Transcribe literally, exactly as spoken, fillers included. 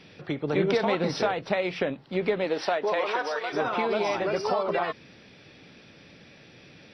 people that you he was give me the to. citation. You give me the citation well, where he repudiated the quote.